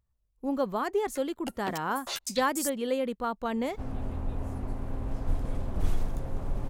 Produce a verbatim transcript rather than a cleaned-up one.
உங்க வாத்தியார் சொல்லிக் கொடுத்தாரா, ஜாதிகள் இல்லையடி பாப்பான்னு?